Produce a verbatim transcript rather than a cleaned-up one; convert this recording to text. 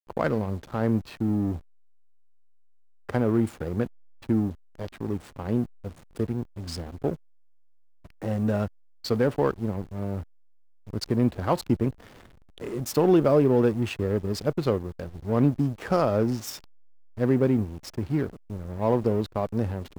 quite a long time to kind of reframe it to actually find a fitting example. And uh, so therefore, you know, uh, let's get into housekeeping. It's totally valuable that you share this episode with everyone because everybody needs to hear. You know, all of those caught in the hamster